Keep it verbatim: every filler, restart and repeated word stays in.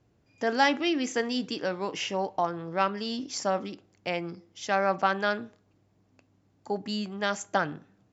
the library recently did a roadshow on Ramli Sarip and Saravanan Gopinathan